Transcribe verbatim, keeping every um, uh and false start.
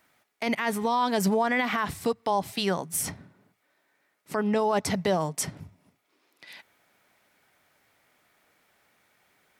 and as long as one and a half football fields for Noah to build.